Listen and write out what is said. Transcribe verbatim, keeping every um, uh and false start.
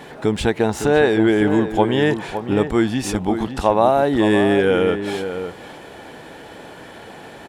Comme chacun sait, et, et vous le premier, la poésie c'est beaucoup de travail et... Euh,